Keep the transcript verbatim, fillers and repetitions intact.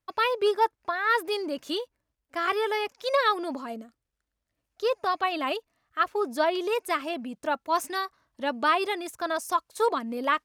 तपाईँ विगत पाँच दिनदेखि कार्यालय किन आउनुभएन? के तपाईँलाई आफू जहिले चाहे भित्र पस्न र बाहिर निस्कन सक्छु भन्ने लाग्छ?